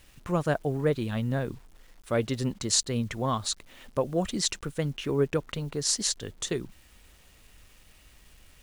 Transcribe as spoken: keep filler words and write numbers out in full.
Brother, already I know, for I didn't disdain to ask, but what is to prevent your adopting a sister too?"